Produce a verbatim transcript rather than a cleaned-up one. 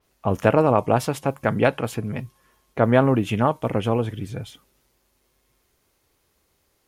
El terra de la plaça ha estat canviat recentment, canviant l'original per rajoles grises.